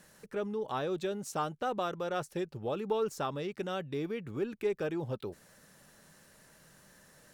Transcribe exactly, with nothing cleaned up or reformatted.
કાર્યક્રમનું આયોજન Santa Barbara સ્થિત વોલીબોલ સામયિકના ડેવિડ વિલ્કે કર્યું હતું.